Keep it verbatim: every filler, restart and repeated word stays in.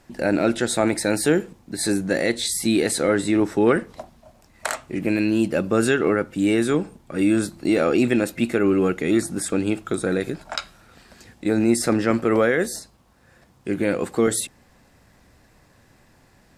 an ultrasonic sensor. This is the H C S R zero four. You're gonna need a buzzer or a piezo. I used, yeah, or even a speaker will work. I used this one here because I like it. You'll need some jumper wires. You're gonna, of course,